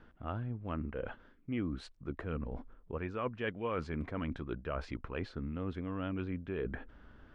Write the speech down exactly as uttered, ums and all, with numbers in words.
I wonder, mused the Colonel, what his object was in coming to the Darcy place and nosing around as he did.